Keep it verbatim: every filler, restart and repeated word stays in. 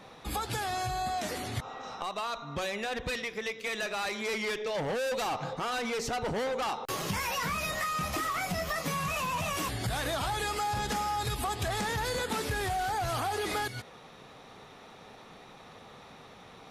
अब आप बैनर पे लिख लिख के लगाइए ये तो होगा, हाँ ये सब होगा। हर हर मैदान फतेह, हर